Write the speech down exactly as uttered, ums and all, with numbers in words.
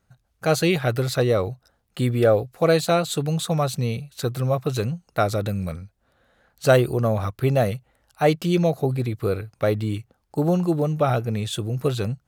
गासै हादोरसायाव गिबियाव फरायसा सुबुंसमाजनि सोद्रोमाफोरजों दाजादोंमोन, जाय उनाव हाबफैनाय आई.टी. मावख'गिरिफोर बायदि गुबुन गुबुन बाहागोनि सुबुंफोरजों